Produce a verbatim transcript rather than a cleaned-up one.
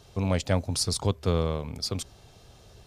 Nu mai știam cum să scot, să-mi